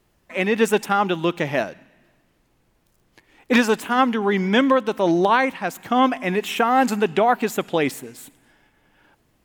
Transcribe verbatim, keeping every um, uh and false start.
And it is a time to look ahead. It is a time to remember that the light has come and it shines in the darkest of places.